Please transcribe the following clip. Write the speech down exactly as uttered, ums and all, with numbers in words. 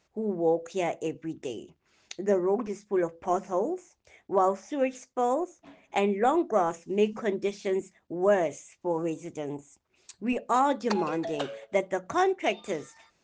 who walk here every day. The road is full of potholes, while sewage spills and long grass make conditions worse for residents. We are demanding that the contractors